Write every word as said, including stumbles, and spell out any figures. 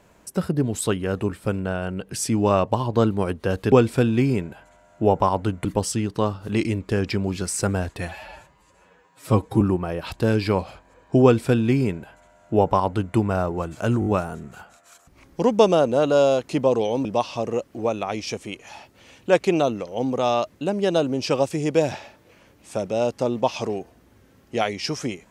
يستخدم الصياد الفنان سوى بعض المعدات والفلين وبعض البسيطة لإنتاج مجسماته، فكل ما يحتاجه هو الفلين وبعض الدمى والألوان. ربما نال كبر عمر البحر والعيش فيه، لكن العمر لم ينل من شغفه به، فبات البحر يعيش فيه.